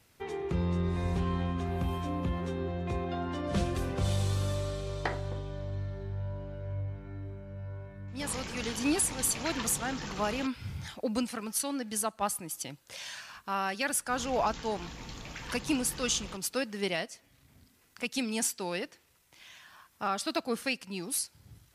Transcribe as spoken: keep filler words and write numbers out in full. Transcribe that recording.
Меня зовут Юлия Денисова. Сегодня мы с вами поговорим об информационной безопасности. Я расскажу о том, каким источникам стоит доверять, каким не стоит, что такое фейк-ньюс,